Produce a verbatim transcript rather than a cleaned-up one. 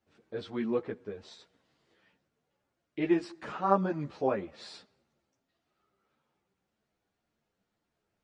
as we look at this. It is commonplace